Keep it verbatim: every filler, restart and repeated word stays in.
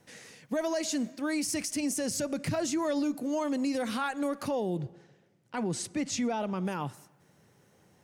Revelation three sixteen says, so because you are lukewarm and neither hot nor cold, I will spit you out of my mouth.